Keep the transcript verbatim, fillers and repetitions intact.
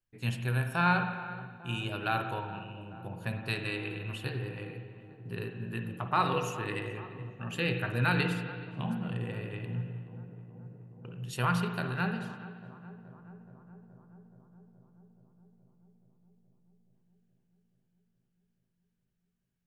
Tienes que rezar y hablar con, con gente de, no sé, de, de- de- de papados, eh, no sé, cardenales, ¿no? Eh, ¿se llama así, cardenales?